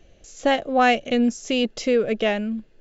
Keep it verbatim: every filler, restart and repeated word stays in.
Set Y in C two again.